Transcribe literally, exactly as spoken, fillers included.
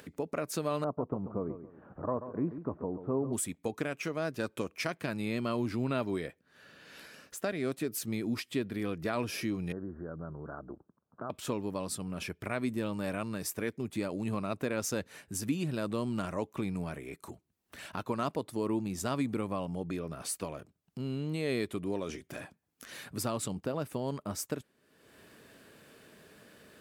Popracoval na potomkovi. Rod Riskofovcov musí pokračovať a to čakanie ma už unavuje. Starý otec mi uštedril ďalšiu nevyžiadanú radu. Absolvoval som naše pravidelné ranné stretnutia u ňoho na terase s výhľadom na Roklinu a rieku. Ako na potvoru mi zavibroval mobil na stole. Nie je to dôležité. Vzal som telefón a str...